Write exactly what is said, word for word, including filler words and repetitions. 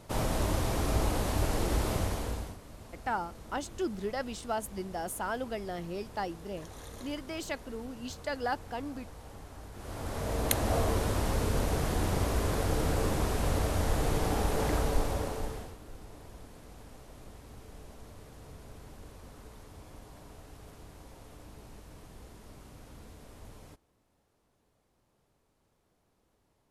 ನಟ ಅಷ್ಟು ದೃಢ ವಿಶ್ವಾಸದಿಂದ ಸಾಲುಗಳ್ನ ಹೇಳ್ತಾ ಇದ್ರೆ ನಿರ್ದೇಶಕ್ರು ಇಷ್ಟಗ್ಲ ಕಣ್ಬಿಟ್